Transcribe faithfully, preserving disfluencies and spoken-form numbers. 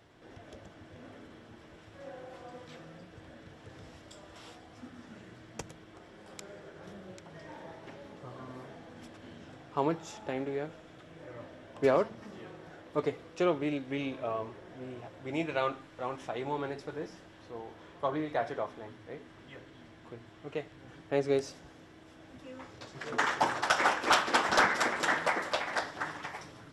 How much time do we have? We out? Okay, chalo, we'll, we'll, um, we, we need around, around five more minutes for this, so probably we'll catch it offline, right? Yeah. Cool. Okay. Thanks, guys. Thank you.